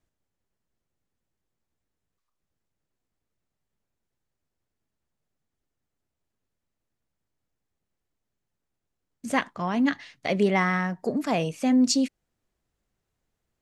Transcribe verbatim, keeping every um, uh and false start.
Dạ có anh ạ, tại vì là cũng phải xem chi